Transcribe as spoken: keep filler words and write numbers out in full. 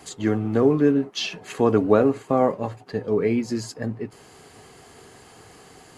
your knowledge for the welfare of the oasis and its